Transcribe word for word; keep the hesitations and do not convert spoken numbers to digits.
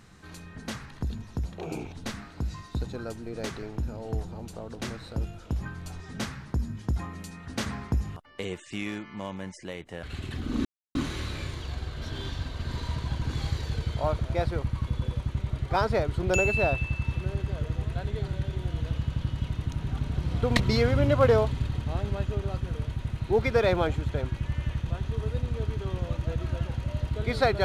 Such a lovely writing. Oh, I'm proud of myself. A few moments later. और कैसे हो? कहाँ से है? सुंदरनगर से आए? तुम डीएवी में नहीं पढ़े हो? हाँ, हिमांशु के पास में। वो किधर है हिमांशु इस टाइम? हिमांशु पता नहीं, अभी तो किस साइड